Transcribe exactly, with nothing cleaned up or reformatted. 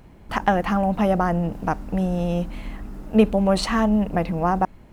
เออทางโรงพยาบาลแบบมีมีโปรโมชั่นหมายถึงว่าแบบ